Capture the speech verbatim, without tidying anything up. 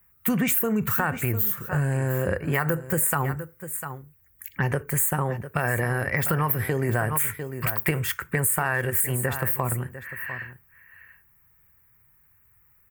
Tudo isto foi muito rápido, foi muito rápido. Uh, e a adaptação, uh, e a adaptação, a adaptação, a adaptação para esta nova realidade, nova realidade porque temos que pensar, temos que assim, pensar desta, assim forma. desta forma.